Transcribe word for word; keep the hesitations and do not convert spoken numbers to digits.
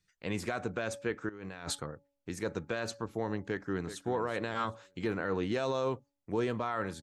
and he's got the best pit crew in NASCAR. He's got the best performing pit crew in the sport right now. You get an early yellow. William Byron is